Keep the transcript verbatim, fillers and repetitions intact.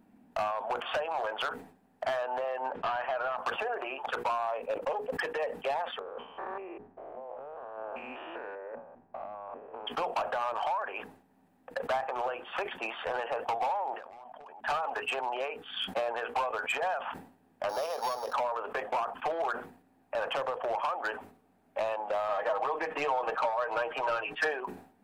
um, with same Windsor, and then I had an opportunity to buy an Opel Kadett gasser built by Don Hardy back in the late sixties, and it had belonged at one point in time to Jim Yates and his brother Jeff, and they had run the car with a big block Ford and a Turbo four hundred, and uh, I got a real good deal on the car in nineteen ninety-two.